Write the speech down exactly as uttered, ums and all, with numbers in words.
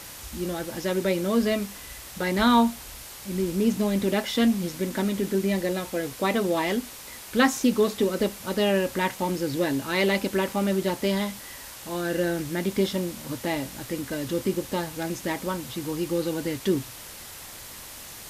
you know, as everybody knows him by now, he needs no introduction. He's been coming to Dil Diyan Gallan for quite a while. Plus he goes to other other platforms as well. I L I के platform में भी जाते हैं और meditation होता है. I think uh, Jyoti Gupta runs that one. She go he goes over there too.